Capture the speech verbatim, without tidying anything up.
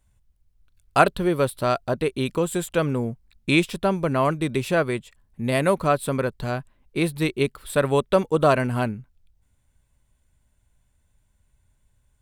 ਅਰਥਵਿਵਸਥਾ ਅਤੇ ਈਕੋਸਿਸਟਮ ਨੂੰ ਇਸ਼ਟਤਮ ਬਣਾਉਣ ਦੀ ਦਿਸ਼ਾ ਵਿੱਚ ਨੈਨੋ ਖਾਦ ਸਮਰੱਥਾ ਇਸ ਦੀ ਇੱਕ ਸਰਵਉੱਤਮ ਉਦਾਹਰਣ ਹਨ।